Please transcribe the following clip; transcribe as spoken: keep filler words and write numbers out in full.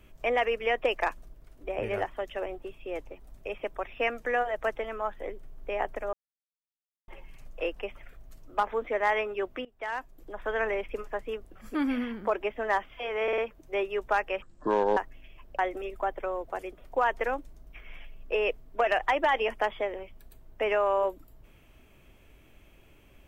En la biblioteca, de ahí Mira. de las ocho veintisiete. Ese, por ejemplo. Después tenemos el teatro eh, que es, va a funcionar en Yupita. Nosotros le decimos así porque es una sede de Yupa que está al mil cuatrocientos cuarenta y cuatro. Eh, bueno, hay varios talleres, pero